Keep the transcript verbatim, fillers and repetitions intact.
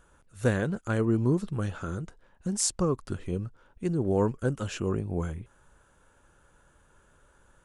Then I removed my hand and spoke to him in a warm and assuring way.